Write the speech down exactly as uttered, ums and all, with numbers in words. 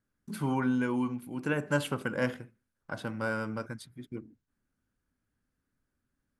وال- وطلعت ناشفة في الآخر عشان ما ما كانش فيه شرب.